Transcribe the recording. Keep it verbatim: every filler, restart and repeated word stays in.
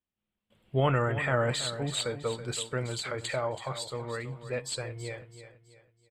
Warner and Harris also built the Springers Hotel hostelry that same year.